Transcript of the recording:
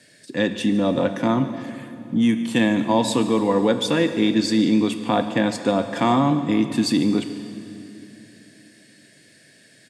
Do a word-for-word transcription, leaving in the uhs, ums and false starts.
at gmail dot com. You can also go to our website, A to Z English Podcast dot com, A to Z English